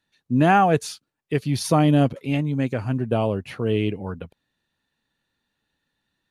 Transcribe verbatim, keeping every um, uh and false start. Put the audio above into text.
Now it's if you sign up and you make a one hundred dollars trade or deposit.